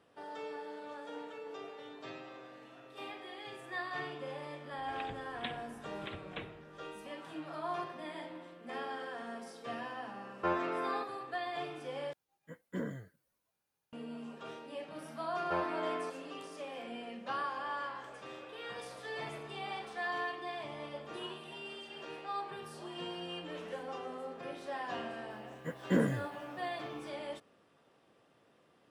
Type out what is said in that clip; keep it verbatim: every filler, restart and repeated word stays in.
Znowu będziesz